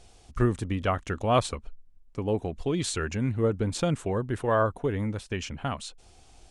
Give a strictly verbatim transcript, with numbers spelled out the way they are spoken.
proved to be Doctor Glossop, the local police surgeon who had been sent for before our quitting the station house.